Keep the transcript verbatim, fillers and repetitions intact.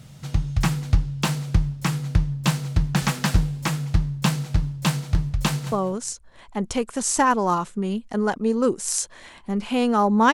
Clothes, and take the saddle off me and let me loose, and hang all my